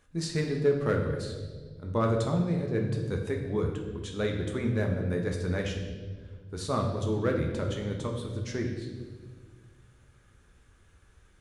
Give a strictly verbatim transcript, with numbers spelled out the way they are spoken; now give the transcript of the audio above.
This hindered their progress, and by the time they had entered the thick wood which lay between them and their destination, the sun was already touching the tops of the trees.